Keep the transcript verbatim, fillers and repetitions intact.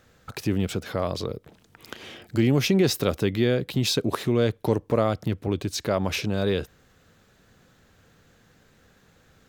aktivně předcházet. Greenwashing je strategie, k níž se uchyluje korporátně politická mašinérie